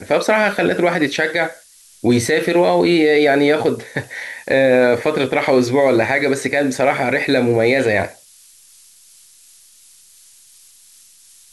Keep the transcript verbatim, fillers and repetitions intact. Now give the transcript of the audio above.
فبصراحة خلت الواحد يتشجع ويسافر او ي- يعني ياخد آه، فترة راحة اسبوع ولا حاجة، بس كانت بصراحة رحلة مميزة يعني.